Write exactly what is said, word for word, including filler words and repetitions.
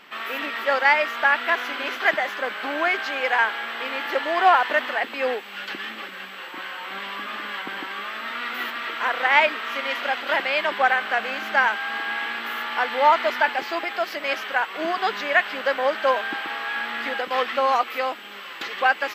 Inizio Rey, stacca a sinistra e destra, due, gira. Inizio Muro, apre tre più. A Rey, sinistra tre meno, quaranta vista. Al vuoto, stacca subito, sinistra uno, gira, chiude molto. Chiude molto, occhio. cinquanta